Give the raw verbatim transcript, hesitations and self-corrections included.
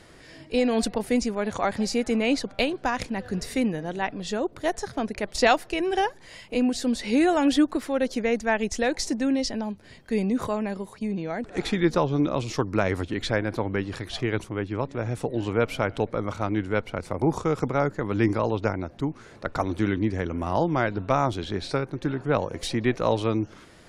in onze provincie worden georganiseerd ineens op één pagina kunt vinden. Dat lijkt me zo prettig, want ik heb zelf kinderen. En je moet soms heel lang zoeken voordat je weet waar iets leuks te doen is. En dan kun je nu gewoon naar ROG Junior. Ik zie dit als een, als een soort blijvertje. Ik zei net al een beetje gekscherend van weet je wat, we heffen onze website op en we gaan nu de website van ROG uh, gebruiken. We linken alles daar naartoe. Dat kan natuurlijk niet helemaal, maar de basis is er natuurlijk wel. Ik zie dit als een...